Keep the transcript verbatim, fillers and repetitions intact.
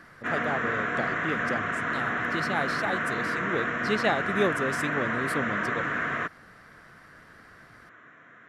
太大的改变这样子。那接下来下一则新闻，接下来第六则新闻呢，就是我们这个